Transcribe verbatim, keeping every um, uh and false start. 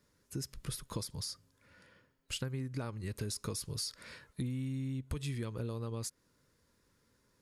To jest po prostu kosmos. Przynajmniej dla mnie to jest kosmos. I podziwiam Elona Muska.